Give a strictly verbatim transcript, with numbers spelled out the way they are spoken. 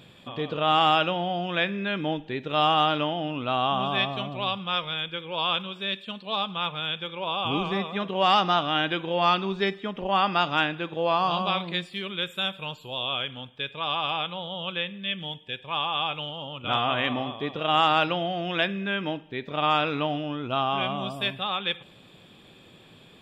Tétralon, laine, Montétralon, là. Nous étions trois marins de Groix, nous étions trois marins de Groix. Nous étions trois marins de Groix, nous étions trois marins de Groix. Embarqués sur le Saint-François, et Montétralon, laine, Montétralon, là. Là, et Montétralon, laine, Montétralon, là. Le Mousset à l'époque.